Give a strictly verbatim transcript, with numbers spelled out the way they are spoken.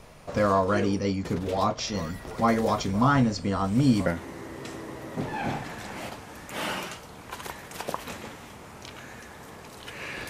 there already that you could watch, and why you're watching mine is beyond me. Okay.